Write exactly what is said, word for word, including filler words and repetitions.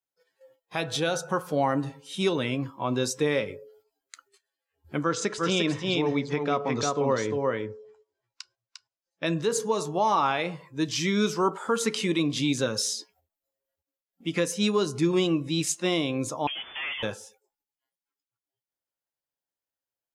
had just performed healing on this day. And verse sixteen, verse sixteen is where we pick, where up, we pick on up on the story. And this was why the Jews were persecuting Jesus, because he was doing these things on the Sabbath.